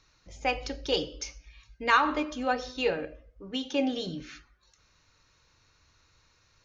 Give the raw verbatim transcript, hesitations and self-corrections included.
said to Kate, "Now that you are here, we can leave."